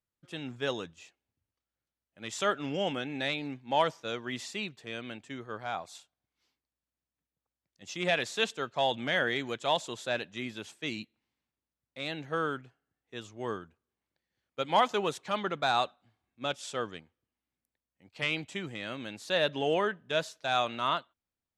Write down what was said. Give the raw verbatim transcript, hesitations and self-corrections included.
certain village, and a certain woman named Martha received him into her house. And she had a sister called Mary, which also sat at Jesus' feet and heard his word. But Martha was cumbered about much serving, and came to him and said, Lord, dost thou not